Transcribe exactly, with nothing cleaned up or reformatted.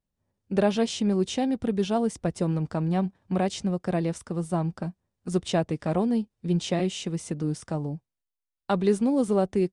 Дрожащими лучами пробежалась по темным камням мрачного королевского замка, зубчатой короной, венчающего седую скалу. Облизнула золотые